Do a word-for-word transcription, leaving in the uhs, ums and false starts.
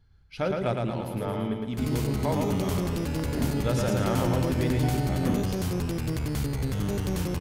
Schallplattenaufnahmen mit ihm wurden kaum gemacht, sodass sein Name heute wenig bekannt ist.